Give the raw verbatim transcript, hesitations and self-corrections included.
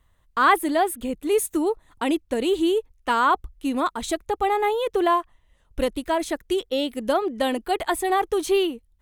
आज लस घेतलीस तू आणि तरीही ताप किंवा अशक्तपणा नाहीये तुला. प्रतिकारशक्ती एकदम दणकट असणार तुझी.